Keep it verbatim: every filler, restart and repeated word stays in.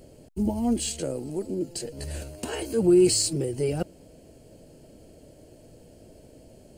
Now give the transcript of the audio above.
Monster, wouldn't it? By the way, Smithy,